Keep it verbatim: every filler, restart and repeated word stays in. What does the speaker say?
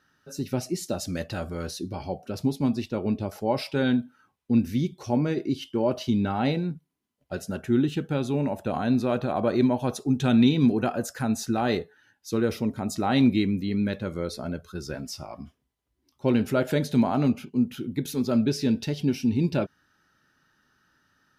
Was ist das Metaverse überhaupt? Was muss man sich darunter vorstellen? Und wie komme ich dort hinein als natürliche Person auf der einen Seite, aber eben auch als Unternehmen oder als Kanzlei? Es soll ja schon Kanzleien geben, die im Metaverse eine Präsenz haben. Colin, vielleicht fängst du mal an und, und gibst uns ein bisschen technischen Hintergrund.